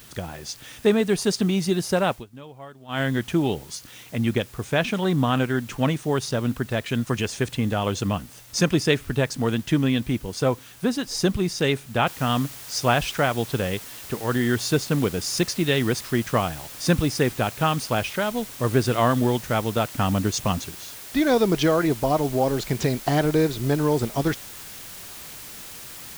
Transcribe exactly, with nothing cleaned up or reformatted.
guys. They made their system easy to set up with no hard wiring or tools, and you get professionally monitored twenty-four seven protection for just fifteen dollars a month. SimpliSafe protects more than two million people, so visit simplisafe.com slash travel today to order your system with a sixty day risk-free trial. simplisafe.com slash travel or visit arm world travel dot com under sponsors. Do you know the majority of bottled waters contain additives, minerals, and other